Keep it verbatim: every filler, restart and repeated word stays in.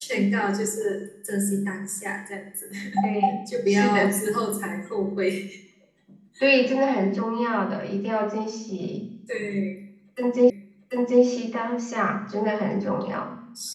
宣告就是珍惜当下这样子，对，就不要之后才后悔。对，真的很重要的，一定要珍惜。对，更珍更珍惜当下，真的很重要。